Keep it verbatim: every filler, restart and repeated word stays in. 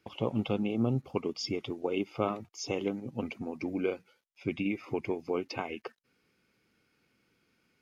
Das Tochterunternehmen produzierte Wafer, Zellen und Module für die Photovoltaik.